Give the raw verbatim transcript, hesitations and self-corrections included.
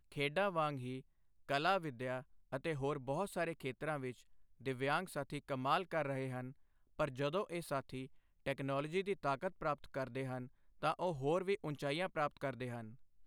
ਖੇਡਾਂ ਵਾਂਗ ਹੀ ਕਲਾ, ਵਿੱਦਿਆ ਅਤੇ ਹੋਰ ਬਹੁਤ ਸਾਰੇ ਖੇਤਰਾਂ ਵਿੱਚ ਦਿੱਵਯਾਂਗ ਸਾਥੀ ਕਮਾਲ ਕਰ ਰਹੇ ਹਨ, ਪਰ ਜਦੋਂ ਇਹ ਸਾਥੀ ਟੈਕਨੋਲੋਜੀ ਦੀ ਤਾਕਤ ਪ੍ਰਾਪਤ ਕਰਦੇ ਹਨ, ਤਾਂ ਉਹ ਹੋਰ ਵੀ ਉਚਾਈਆਂ ਪ੍ਰਾਪਤ ਕਰਦੇ ਹਨ।